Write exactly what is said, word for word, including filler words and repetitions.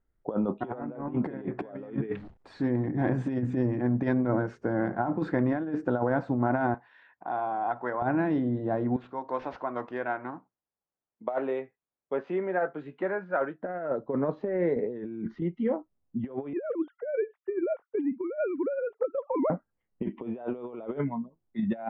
cuando quiero Ah, andar de no, qué, qué bien. intelectualoide. Sí, eh, sí, sí, entiendo. Este, ah, pues genial, este, la voy a sumar a, a, a Cuevana y ahí busco cosas cuando quiera, ¿no? Vale, pues sí, mira, pues si quieres, ahorita conoce el sitio, yo voy a buscar este, las películas, alguna de las plataformas, y pues ya luego la vemos, ¿no? Y ya